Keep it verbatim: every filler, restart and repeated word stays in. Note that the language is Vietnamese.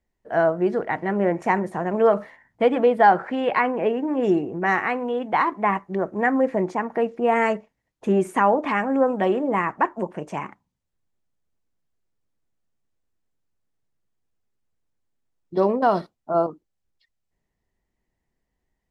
uh, ví dụ đạt năm mươi phần trăm sáu tháng lương. Thế thì bây giờ khi anh ấy nghỉ mà anh ấy đã đạt được năm mươi phần trăm ca pê i thì sáu tháng lương đấy là bắt buộc phải trả. Đúng rồi. Ờ.